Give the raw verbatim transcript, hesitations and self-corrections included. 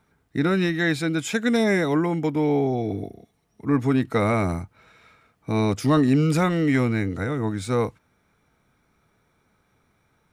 이런 얘기가 있었는데 최근에 언론 보도를 보니까 어, 중앙임상위원회인가요? 여기서